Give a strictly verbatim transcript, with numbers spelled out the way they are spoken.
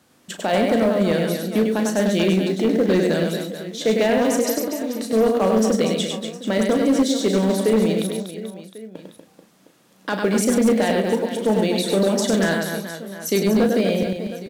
de quarenta e nove anos, e o passageiro, de trinta e dois anos, chegaram a ser socorridos no local do acidente, mas não resistiram aos ferimentos. A Polícia Militar e o Corpo de Bombeiros foram acionados. Segundo a P M,